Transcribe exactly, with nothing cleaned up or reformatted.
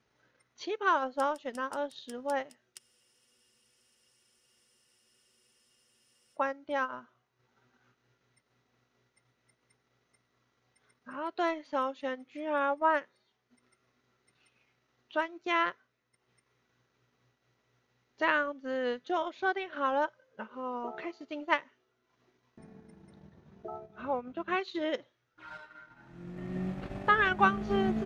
起跑的时候选到二十位，关掉。然后对手选 G R 一， 专家，这样子就设定好了，然后开始竞赛。然后我们就开始，当然光是